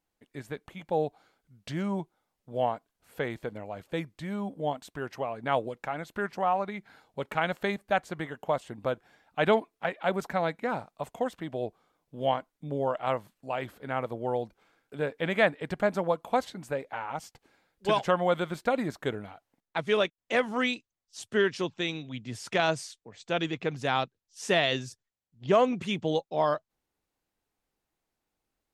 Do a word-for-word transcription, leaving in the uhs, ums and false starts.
is that people do want faith in their life. They do want spirituality. Now, what kind of spirituality? What kind of faith? That's a bigger question. But I don't, I, I was kind of like, yeah, of course people want more out of life and out of the world. The, and again, it depends on what questions they asked to well, determine whether the study is good or not. I feel like every spiritual thing we discuss or study that comes out says young people are